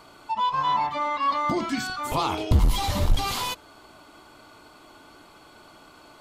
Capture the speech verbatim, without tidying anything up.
Putz, vá!